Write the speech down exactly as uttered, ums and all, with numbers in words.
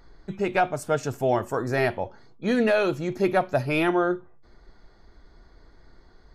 You pick up a special form, for example, you know if you pick up the hammer